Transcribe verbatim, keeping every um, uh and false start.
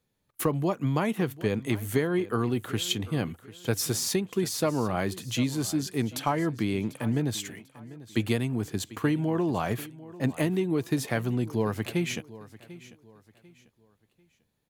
from what might have been a very early Christian hymn that succinctly summarized Jesus' entire being and ministry, beginning with his premortal life and ending with his heavenly glorification.